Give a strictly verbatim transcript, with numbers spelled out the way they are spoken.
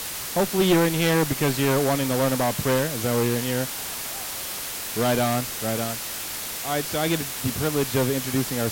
Hopefully you're in here because you're wanting to learn about prayer. Is that why you're in here? Right on, right on. All right, so I get the privilege of introducing our